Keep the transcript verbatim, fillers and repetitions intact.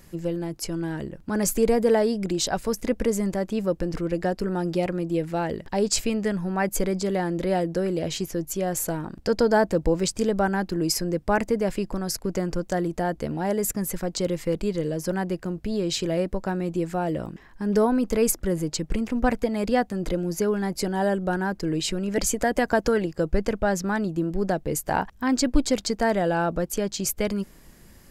nivel național. Mănăstirea de la Igriș a fost reprezentativă pentru regatul maghiar medieval, aici fiind înhumați regele Andrei al doilea și soția sa. Totodată, poveștile Banatului sunt departe de a fi cunoscute în totalitate, mai ales când se face referire la zona de câmpie și la epoca medievală. În două mii treisprezece, printr-un parteneriat între Muzeul Național al Banatului și Universitatea Catolică Peter Pazmani din Budapesta, a început cercetarea la Abația Cisternică